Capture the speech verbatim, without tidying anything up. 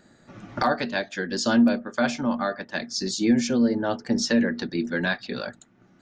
Architecture designed by professional architects is usually not considered to be vernacular.